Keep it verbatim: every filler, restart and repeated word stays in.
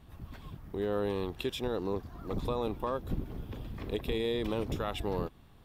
We are in Kitchener at McClellan Park, aka Mount Trashmore.